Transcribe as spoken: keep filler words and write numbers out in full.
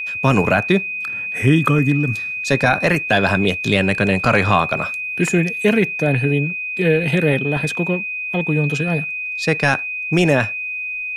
Panu Räty. Hei kaikille. Sekä erittäin vähän miettelijän näköinen Kari Haakana. Pysyin erittäin hyvin hereillä lähes koko alkujuontosi ajan. Sekä minä,